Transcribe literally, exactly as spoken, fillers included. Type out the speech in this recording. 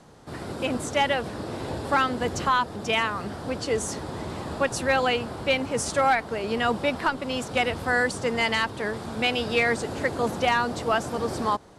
instead of from the top down, which is what's really been historically. You know, big companies get it first, and then after many years it trickles down to us little small